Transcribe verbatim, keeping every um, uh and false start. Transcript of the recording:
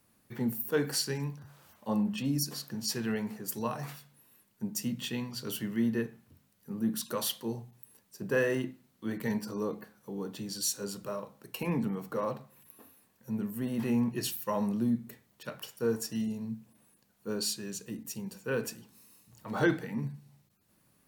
We've been focusing on Jesus, considering his life and teachings as we read it in Luke's Gospel. Today we're going to look at what Jesus says about the kingdom of God, and the reading is from Luke chapter thirteen, verses eighteen to thirty. I'm hoping